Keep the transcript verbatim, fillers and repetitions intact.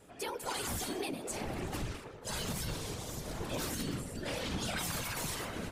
Don't waste a minute.